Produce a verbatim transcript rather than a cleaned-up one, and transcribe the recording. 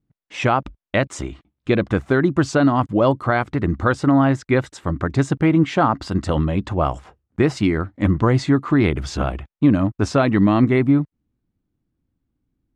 Shop Etsy. Get up to thirty percent off well-crafted and personalized gifts from participating shops until May twelfth. This year, embrace your creative side. You know, the side your mom gave you.